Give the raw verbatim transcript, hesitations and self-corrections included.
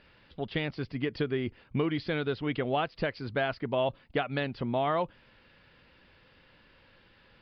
chances to get to the Moody Center this week and watch Texas basketball. Got men tomorrow.